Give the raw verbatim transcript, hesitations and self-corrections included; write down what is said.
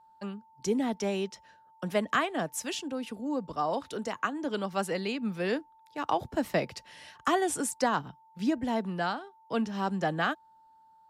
Dinner-Date. Und wenn einer zwischendurch Ruhe braucht und der andere noch was erleben will, ja auch perfekt. Alles ist da. Wir bleiben nah und haben danach